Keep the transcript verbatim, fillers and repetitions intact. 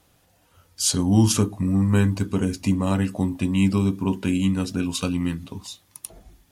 Se usa comúnmente para estimar el contenido de proteínas de los alimentos.